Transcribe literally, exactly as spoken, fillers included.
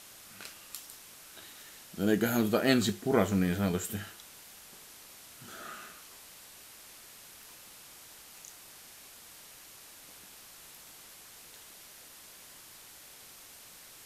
Eiköhän tota ensi purasu niin sanotusti.